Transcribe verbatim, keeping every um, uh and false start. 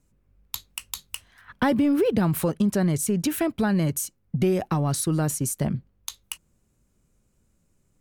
I been read am for internet say different planets dey our solar system.